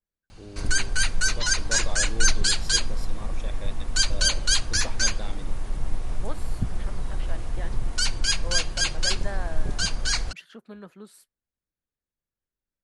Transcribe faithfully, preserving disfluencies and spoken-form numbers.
وبكتب برضه على الوورد والاكسل، بس ما اعرفش اي حاجه تانية، فتنصحني ابدا اعمل ايه؟ بص عشان ما اضحكش عليك يعني، هو انت المجال ده مش هتشوف منه فلوس